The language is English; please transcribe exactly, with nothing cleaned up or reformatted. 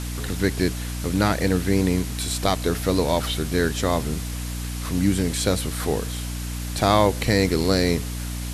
convicted of not intervening to stop their fellow officer Derek Chauvin from using excessive force. Tao, Kang, and Lane